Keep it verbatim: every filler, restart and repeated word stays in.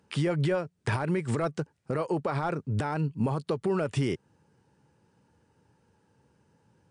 यज्ञ, धार्मिक व्रत र उपहार दान महत्त्वपूर्ण थिए।